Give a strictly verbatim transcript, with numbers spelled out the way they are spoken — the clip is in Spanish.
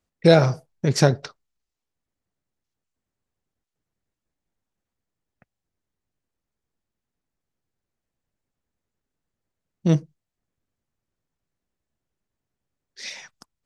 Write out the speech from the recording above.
Claro, exacto. Mm.